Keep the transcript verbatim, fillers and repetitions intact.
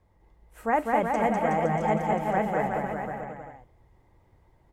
Fred, Fred, Fred, Fred, Fred, Fred, Fred, Fred, Fred.